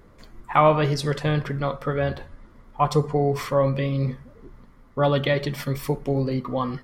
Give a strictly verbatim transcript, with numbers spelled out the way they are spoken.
However, his return could not prevent Hartlepool from being relegated from Football League One.